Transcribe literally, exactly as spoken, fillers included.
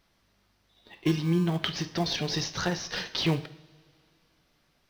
éliminant toutes ces tensions, ces stress qui ont